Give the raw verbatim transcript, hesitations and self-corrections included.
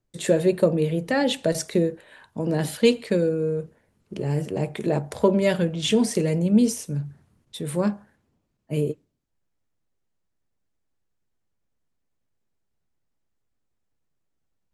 tu avais comme héritage, parce que en Afrique, euh, la, la- la première religion, c'est l'animisme, tu vois. Et